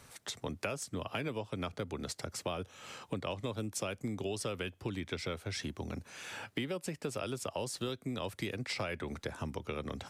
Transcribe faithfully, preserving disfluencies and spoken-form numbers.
Und das nur eine Woche nach der Bundestagswahl und auch noch in Zeiten großer weltpolitischer Verschiebungen. Wie wird sich das alles auswirken auf die Entscheidung der Hamburgerinnen und